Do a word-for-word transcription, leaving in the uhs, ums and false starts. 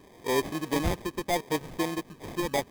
e, şimdi genel sekreter pozisyonundaki kişiye bak.